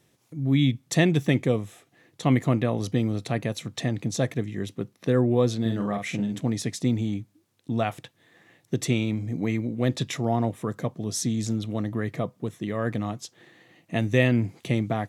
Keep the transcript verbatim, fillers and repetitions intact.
We tend to think of Tommy Condell as being with the Ticats for ten consecutive years, but there was an interruption. In twenty sixteen, he left the team. We went to Toronto for a couple of seasons, won a Grey Cup with the Argonauts, and then came back